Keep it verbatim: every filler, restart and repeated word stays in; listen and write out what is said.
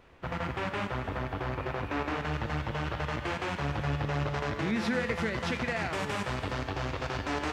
Who's ready for it? Check it out.